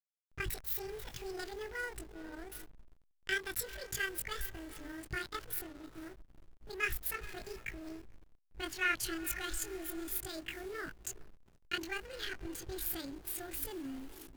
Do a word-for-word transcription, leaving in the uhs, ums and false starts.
But it seems that we live in a world of laws, and that if we transgress those laws by ever so little, we must suffer equally, whether our transgression is a mistake or not, and whether we happen to be saints or sinners.